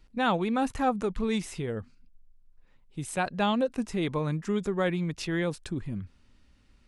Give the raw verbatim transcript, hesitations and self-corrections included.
Now, we must have the police here. He sat down at the table and drew the writing materials to him.